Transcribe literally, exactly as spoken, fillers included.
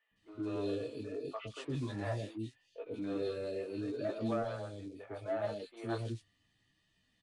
ال- ال- التصوير النهائي، ال- ال- الألوان، الدهانات فيها.